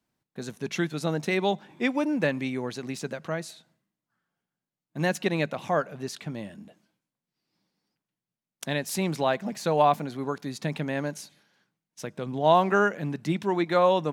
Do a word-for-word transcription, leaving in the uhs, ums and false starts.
Because if the truth was on the table, it wouldn't then be yours, at least at that price. And that's getting at the heart of this command. And it seems like, like so often as we work through these Ten Commandments, it's like the longer and the deeper we go, the